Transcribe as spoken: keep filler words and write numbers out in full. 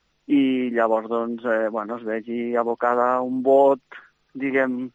i llavors doncs, eh, bueno, es vegi abocada a un vot, diguem,